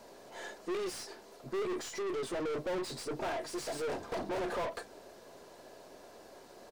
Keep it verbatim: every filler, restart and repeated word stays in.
These big extruders, when they're bolted to the backs, this is a monocoque